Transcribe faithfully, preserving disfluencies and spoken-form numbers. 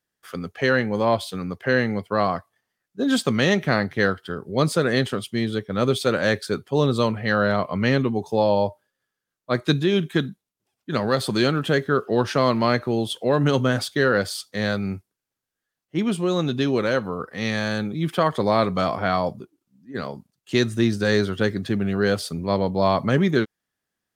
and the pairing with Austin and the pairing with Rock. Then just the Mankind character, one set of entrance music, another set of exit, pulling his own hair out, a mandible claw. Like the dude could, you know, wrestle The Undertaker or Shawn Michaels or Mil Mascaras, and he was willing to do whatever. And you've talked a lot about how, you know, kids these days are taking too many risks and blah, blah, blah. Maybe there's